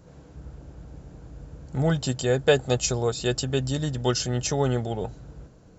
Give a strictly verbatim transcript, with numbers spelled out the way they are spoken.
мультики опять началось я тебя делить больше ничего не буду